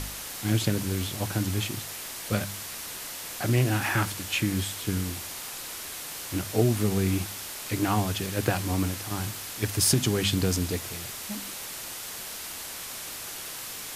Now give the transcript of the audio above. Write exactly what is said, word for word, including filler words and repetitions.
I understand that there's all kinds of issues, but I may not have to choose to, you know, overly acknowledge it at that moment in time if the situation doesn't dictate it.